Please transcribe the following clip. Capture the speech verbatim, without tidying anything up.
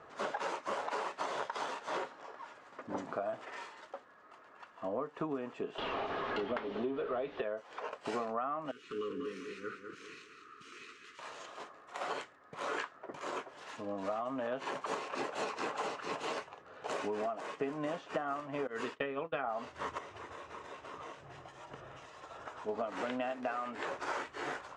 Okay. Now we're two inches. We're going to leave it right there. We're going to round this a little bit here. We're going to round this. We want to thin this down here, the tail down. We're going to bring that down